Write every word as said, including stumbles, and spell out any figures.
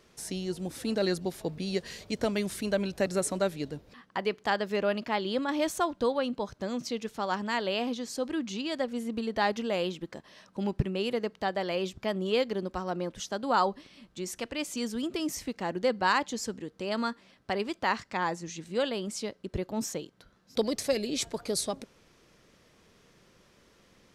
O fim da lesbofobia e também o fim da militarização da vida. A deputada Verônica Lima ressaltou a importância de falar na Alerj sobre o Dia da Visibilidade Lésbica. Como primeira deputada lésbica negra no Parlamento Estadual, disse que é preciso intensificar o debate sobre o tema para evitar casos de violência e preconceito. Estou muito feliz porque eu sou a